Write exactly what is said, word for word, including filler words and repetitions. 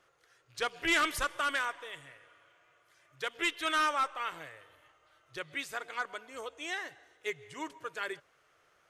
जब भी हम सत्ता में आते हैं, जब भी चुनाव आता है, जब भी सरकार बननी होती है, एक झूठ प्रचारित